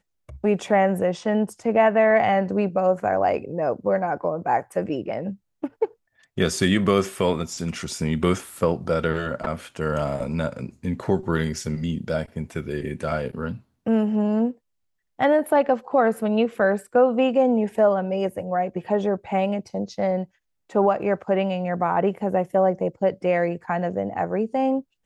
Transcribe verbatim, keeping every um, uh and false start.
we transitioned together and we both are like, nope, we're not going back to vegan. Yeah, so you both felt that's interesting. You both felt better after uh, not incorporating some meat back into the diet, right? Mm-hmm. And it's like, of course, when you first go vegan, you feel amazing, right? Because you're paying attention to what you're putting in your body. Because I feel like they put dairy kind of in everything.